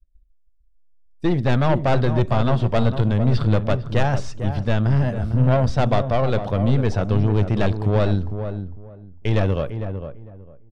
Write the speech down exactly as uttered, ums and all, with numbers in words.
Évidemment, on parle de dépendance, on parle d'autonomie sur le podcast. Évidemment, mon saboteur, le premier, mais ça a toujours été l'alcool et la drogue.